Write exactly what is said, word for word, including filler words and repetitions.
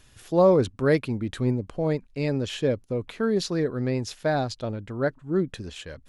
Flow is breaking between the point and the ship, though curiously it remains fast on a direct route to the ship.